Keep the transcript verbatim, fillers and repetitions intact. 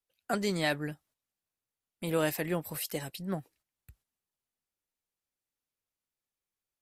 Indéniable. Mais il aurait fallu en profiter rapidement.